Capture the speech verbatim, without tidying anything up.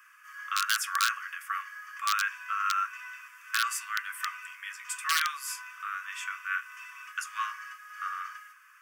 Uh, that's where I learned it from. But uh, I also learned it from the amazing tutorials. Uh, they showed that as well. Um,